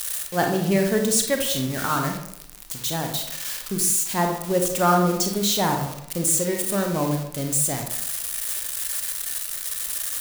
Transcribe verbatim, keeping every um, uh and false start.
Let me hear her description, Your Honor. The judge, who had withdrawn into the shadow, considered for a moment, then said,